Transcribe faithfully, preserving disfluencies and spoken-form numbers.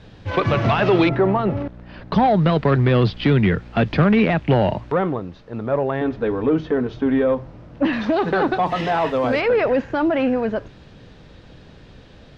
Equipment by the week or month. Call Melbourne Mills Junior, attorney at law. Gremlins in the Meadowlands, they were loose here in the studio. They're gone now, though. Maybe it was somebody who was upset.